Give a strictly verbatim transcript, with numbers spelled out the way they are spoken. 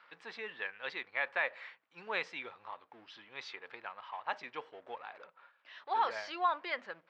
这些人，而且你看在，因为是一个很好的故事，因为写得非常的好，他其实就活过来了。我好希望变成